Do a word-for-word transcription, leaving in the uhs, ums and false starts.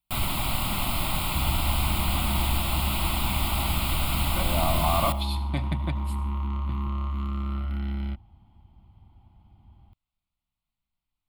يا ما اعرفش.